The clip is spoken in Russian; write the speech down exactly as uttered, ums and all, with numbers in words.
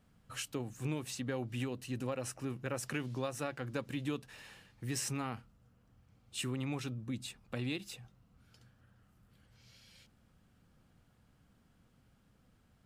что вновь себя убьет, едва раскрыв, раскрыв глаза, когда придет весна, чего не может быть. Поверьте.